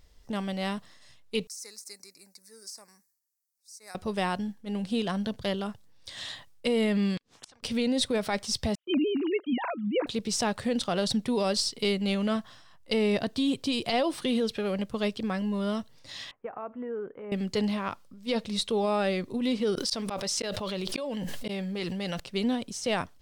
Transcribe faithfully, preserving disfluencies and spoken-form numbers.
når man er et selvstændigt individ, som ser på verden med nogle helt andre briller. Øhm, som kvinde skulle jeg faktisk passe virkelig bizarre kønsroller, som du også øh, nævner. Øh, og de, de er jo frihedsberøvende på rigtig mange måder. Jeg oplevede øh, den her virkelig store øh, ulighed, som var baseret på religion øh, mellem mænd og kvinder især.